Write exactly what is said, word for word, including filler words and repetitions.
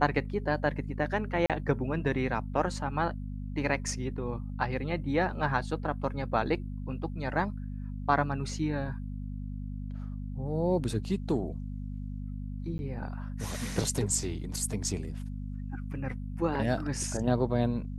target kita, target kita kan kayak gabungan dari raptor sama T-Rex gitu. Akhirnya dia ngehasut raptornya balik untuk nyerang para manusia. Oh, bisa gitu. Iya. Wah, interesting sih, interesting sih, Liv. Bener-bener bagus. Kayaknya aku pengen